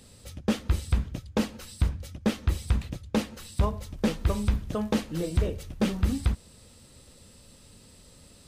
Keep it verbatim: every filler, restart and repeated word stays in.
Tom, tom, tom, lele, lulu.